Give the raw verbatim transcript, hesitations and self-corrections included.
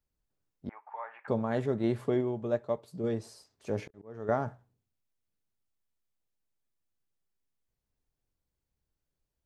E o C O D que eu mais joguei foi o Black Ops dois. Tu já chegou a jogar?